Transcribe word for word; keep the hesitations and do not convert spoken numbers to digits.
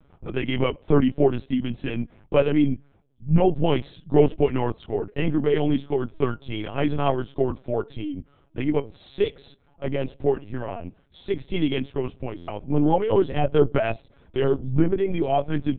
Uh, they gave up thirty-four to Stevenson, but I mean, no points Grosse Pointe North scored. Anchor Bay only scored thirteen. Eisenhower scored fourteen. They gave up six against Port Huron, sixteen against Grosse Pointe South. When Romeo is at their best, they're limiting the offensive